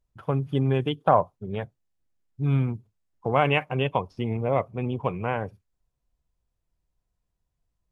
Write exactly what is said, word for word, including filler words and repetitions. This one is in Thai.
คนกินในทิกตอกอย่างเงี้ยอืมผมว่าอันเนี้ยอันเนี้ยของจริงแล้วแบบมันมีผลมาก